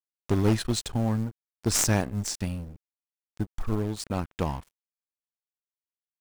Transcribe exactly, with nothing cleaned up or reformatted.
The lace was torn, the satin stained, the pearls knocked off.